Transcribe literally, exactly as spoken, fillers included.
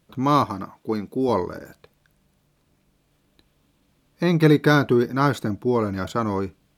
maahan kuin kuolleet. Enkeli kääntyi naisten puolen ja sanoi,